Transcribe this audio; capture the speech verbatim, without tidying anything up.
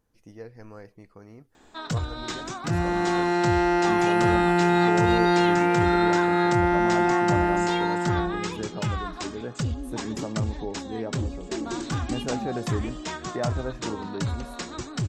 دیگر حمایت میکنیم با sırf insanlar mutlu olsun diye yapmaya çalışıyorum. Mesela şöyle söyleyeyim, bir arkadaş grubundayız biz.